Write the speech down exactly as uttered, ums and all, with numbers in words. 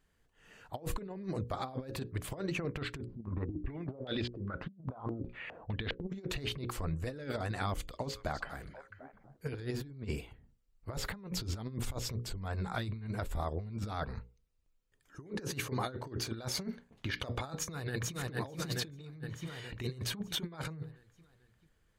Aufgenommen und bearbeitet mit freundlicher Unterstützung der Diplom-Journalistin Mathilde Bernd und der Studiotechnik von Welle Rhein-Erft aus Bergheim. Resümee. Was kann man zusammenfassend zu meinen eigenen Erfahrungen sagen? Lohnt es sich vom Alkohol zu lassen, die Strapazen einer Entziehung auf sich zu nehmen, den Entzug zu machen?